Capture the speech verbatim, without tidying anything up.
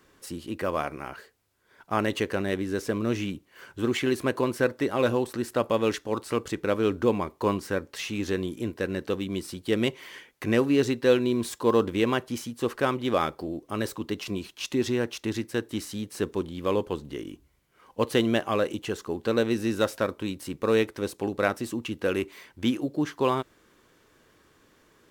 i kavárnách. A nečekané vize se množí. Zrušili jsme koncerty, ale houslista Pavel Šporcl připravil doma koncert šířený internetovými sítěmi k neuvěřitelným skoro dvěma tisícovkám diváků a neskutečných čtyřicet čtyři tisíc se podívalo později. Oceňme ale i Českou televizi za startující projekt ve spolupráci s učiteli, výuku školám.